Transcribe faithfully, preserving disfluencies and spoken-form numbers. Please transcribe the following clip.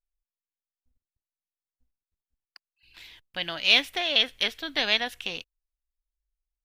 Bueno, este es, esto es de veras que